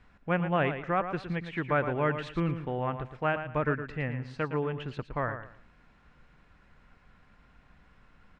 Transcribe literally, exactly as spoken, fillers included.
When light, drop this mixture by the large spoonful onto flat buttered tins several inches apart.